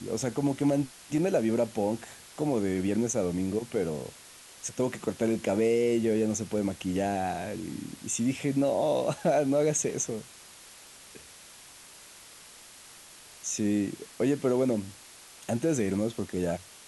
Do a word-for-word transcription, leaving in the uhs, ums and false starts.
O sea, como que mantiene la vibra punk, como de viernes a domingo, pero se tuvo que cortar el cabello, ya no se puede maquillar. Y, y sí dije, no, no hagas eso. Sí, oye, pero bueno, antes de irnos, porque ya